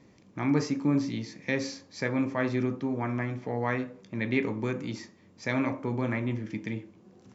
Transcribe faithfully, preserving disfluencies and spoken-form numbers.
number sequence is S seven five zero two one nine four Y and date of birth is seven October nineteen fifty three